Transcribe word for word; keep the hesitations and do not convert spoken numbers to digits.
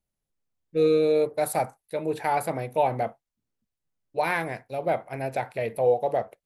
คือกษัตริย์กัมพูชาสมัยก่อนแบบว่างอ่ะแล้วแบบอาณาจักรใหญ่โตก็แบบ